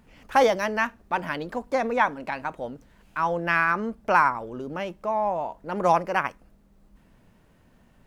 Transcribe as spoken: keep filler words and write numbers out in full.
ถ้าอย่างนั้นนะปัญหานี้ก็แก้ไม่ยากเหมือนกันครับผมเอาน้ำเปล่าหรือไม่ก็น้ำร้อนก็ได้